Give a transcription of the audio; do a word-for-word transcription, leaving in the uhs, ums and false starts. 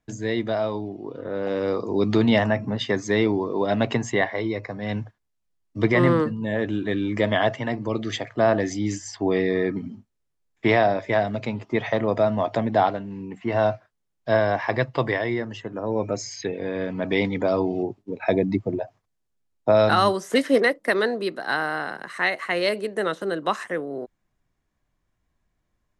ازاي بقى و... آه، والدنيا هناك ماشية ازاي و... وأماكن سياحية كمان، بجانب امم. إن ال- الجامعات هناك برضو شكلها لذيذ، وفيها فيها أماكن كتير حلوة بقى، معتمدة على إن فيها آه، حاجات طبيعية، مش اللي هو بس آه، مباني بقى و- والحاجات دي كلها. ف اه، والصيف هناك كمان بيبقى حي... حياة جدا عشان البحر